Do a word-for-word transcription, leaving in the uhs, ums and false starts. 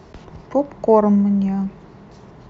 попкорн мне